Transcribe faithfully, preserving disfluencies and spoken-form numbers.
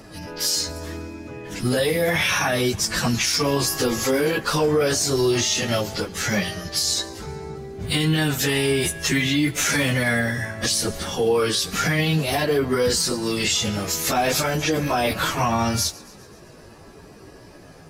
Layer height controls the vertical resolution of the print. Innovate three D printer supports printing at a resolution of five hundred microns